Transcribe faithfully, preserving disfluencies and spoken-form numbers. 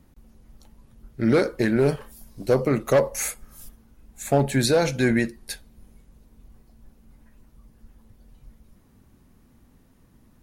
Le et le Doppelkopf font usage de huit.